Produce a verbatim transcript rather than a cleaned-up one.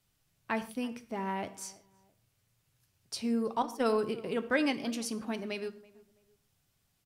I think that to also it, it'll bring an interesting point that maybe